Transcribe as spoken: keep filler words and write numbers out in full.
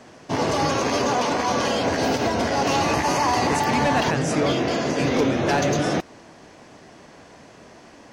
Escribe la canción en comentarios.